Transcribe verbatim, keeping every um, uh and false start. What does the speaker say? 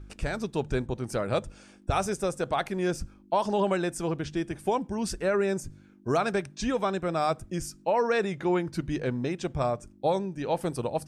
kein so Top zehn Potenzial hat. Das ist das der Buccaneers, auch noch einmal letzte Woche bestätigt von Bruce Arians. Running back Giovanni Bernard is already going to be a major part on the offense oder off